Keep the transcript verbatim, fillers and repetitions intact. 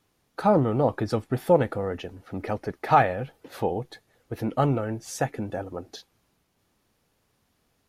Carnunnog is of Brythonic origin, from Celtic caer, fort, with an unknown second element.